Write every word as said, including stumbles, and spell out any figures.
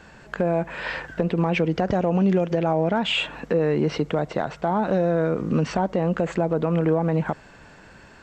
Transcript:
Că pentru majoritatea românilor de la oraș e situația asta. În sate încă, slavă Domnului, oamenii